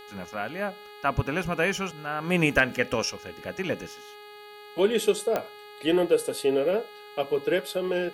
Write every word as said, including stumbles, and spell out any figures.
στην Αυστραλία, τα αποτελέσματα ίσως να μην ήταν και τόσο θετικά. Τι λέτε εσείς? Πολύ σωστά. Κλείνοντας τα σύνορα, αποτρέψαμε